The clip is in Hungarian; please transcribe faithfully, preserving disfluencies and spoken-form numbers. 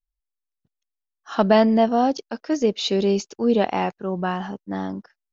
Ha benne vagy, a középső részt újra elpróbálhatnánk.